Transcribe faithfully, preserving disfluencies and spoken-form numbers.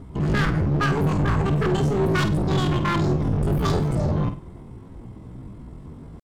Um, that was it. What were the conditions like to get everybody to safety?